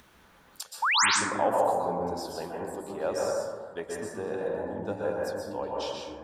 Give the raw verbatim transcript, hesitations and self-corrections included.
Mit dem Aufkommen des Fremdenverkehrs wechselte eine Minderheit zum Deutschen.